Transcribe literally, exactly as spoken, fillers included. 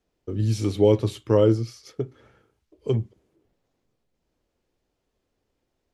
Wie hieß das? Walter Surprises. Und